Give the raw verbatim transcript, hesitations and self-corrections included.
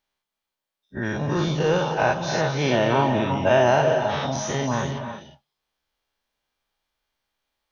Le leader a servi la langue malade à penser mal.